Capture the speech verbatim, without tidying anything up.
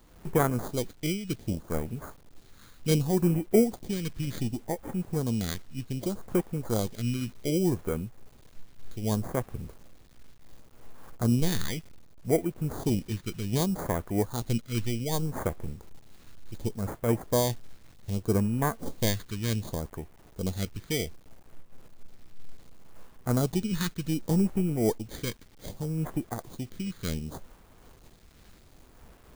to down and select any of the keyframes. Then holding the Alt key on the P C, the Option key on the Mac, you can just click and drag and move all of them to one second. And now, what we can see is that the run cycle will happen over one second. Just hit my spacebar, and I've got a much faster run cycle than I had before. And I didn't have to do anything more except change the actual keyframes.